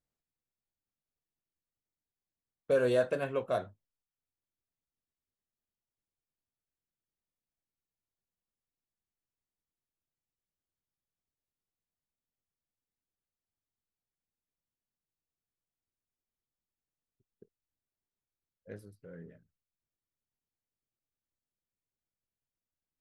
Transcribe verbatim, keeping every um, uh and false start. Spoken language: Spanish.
Pero ya tenés local. Eso está bien.